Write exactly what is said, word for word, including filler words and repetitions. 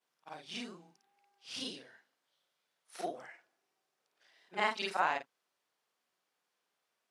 are you here for? Matthew five.